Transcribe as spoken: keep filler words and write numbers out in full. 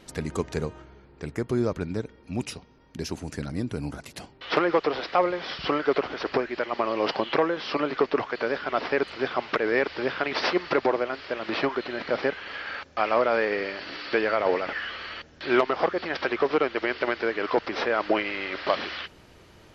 este helicóptero del que he podido aprender mucho de su funcionamiento en un ratito. Son helicópteros estables, son helicópteros que se puede quitar la mano de los controles, son helicópteros que te dejan hacer, te dejan prever, te dejan ir siempre por delante en la misión que tienes que hacer a la hora de, de llegar a volar. Lo mejor que tiene este helicóptero, independientemente de que el cockpit sea muy fácil.